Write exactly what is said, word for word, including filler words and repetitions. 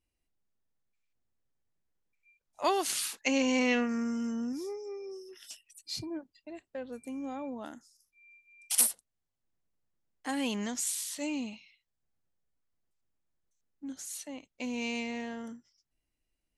Uf, em, estoy lleno de ojeras, pero tengo agua. Ay, no sé, no sé. eh,